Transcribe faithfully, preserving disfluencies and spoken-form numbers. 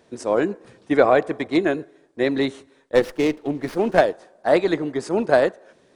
sollen, die wir heute beginnen, nämlich es geht um Gesundheit, eigentlich um Gesundheit.